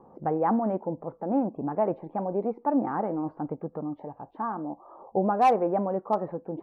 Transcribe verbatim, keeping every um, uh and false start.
sbagliamo nei comportamenti, magari cerchiamo di risparmiare e nonostante tutto non ce la facciamo, o magari vediamo le cose sotto un